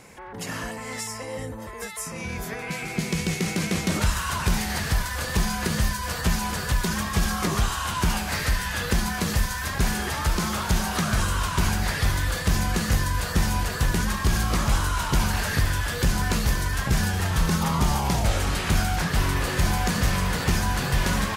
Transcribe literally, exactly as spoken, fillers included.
God is in the T V.